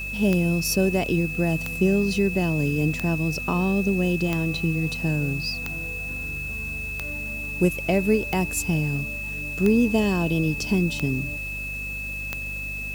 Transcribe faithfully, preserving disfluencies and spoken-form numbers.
Exhale so that your breath fills your belly and travels all the way down to your toes. With every exhale, breathe out any tension.